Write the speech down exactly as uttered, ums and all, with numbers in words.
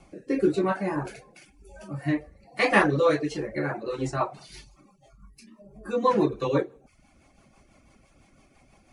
tích cực cho mắt khách hàng. Okay. Cách làm của tôi, tôi chia sẻ cách làm của tôi như sau. Cứ mỗi buổi tối